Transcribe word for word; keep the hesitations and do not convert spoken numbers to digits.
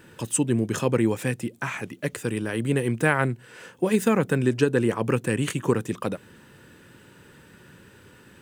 قد صدموا بخبر وفاة أحد أكثر اللاعبين إمتاعاً وإثارة للجدل عبر تاريخ كرة القدم.